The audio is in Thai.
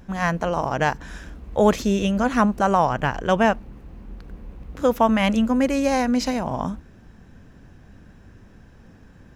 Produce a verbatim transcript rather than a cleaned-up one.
งานตลอดอะ โอ ที อิงก็ทำตลอดอะแล้วแบบเพอร์ฟอร์แมนซ์อิงก็ไม่ได้แย่ไม่ใช่หรอ